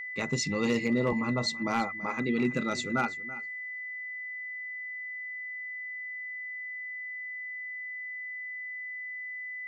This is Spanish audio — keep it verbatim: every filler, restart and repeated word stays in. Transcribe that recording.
fíjate, sino de género más, más, más a nivel internacional.